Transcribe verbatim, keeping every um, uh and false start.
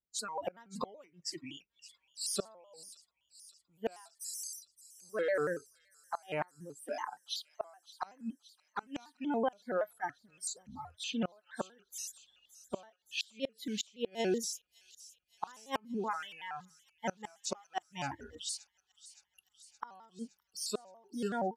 So, and I'm going to be. So, that's where I am with that. But I'm, I'm not going to let her affect me so much. You know, it hurts. But she is who she is. I am who I am. And that's all that matters. Um, so, you know,